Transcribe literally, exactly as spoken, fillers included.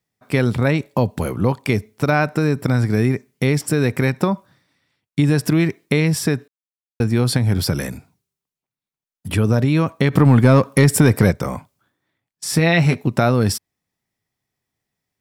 aquel rey o pueblo que trate de transgredir este decreto y destruir ese templo de Dios en Jerusalén. Yo, Darío, he promulgado este decreto. Sea ejecutado este